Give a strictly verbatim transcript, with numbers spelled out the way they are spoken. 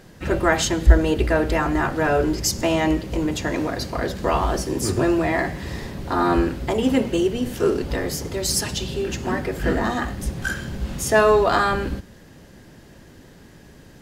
progression for me to go down that road and expand in maternity wear as far as bras and mm-hmm. swimwear, um, and even baby food. There's there's such a huge market for that. So. Um,